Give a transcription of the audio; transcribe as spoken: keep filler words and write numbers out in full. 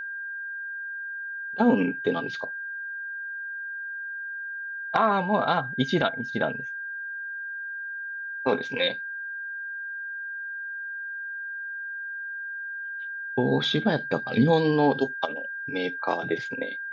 ダウンって何ですか？ああー、もう、あ、一段、一段です。そうですね。東芝やったかな、日本のどっかのメーカーですね。